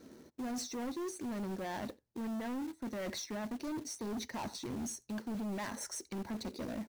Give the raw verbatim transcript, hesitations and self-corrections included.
West Georgia's Leningrad were known for their extravagant stage costumes, including masks in particular.